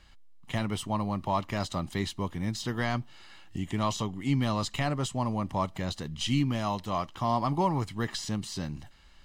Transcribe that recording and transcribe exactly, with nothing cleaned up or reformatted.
Cannabis one oh one Podcast on Facebook and Instagram. You can also email us, cannabis one oh one podcast at gmail dot com. I'm going with Rick Simpson.